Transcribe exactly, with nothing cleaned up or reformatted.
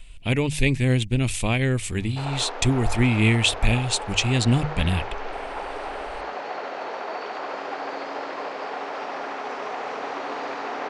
I don't think there has been a fire for these two or three years past which he has not been at.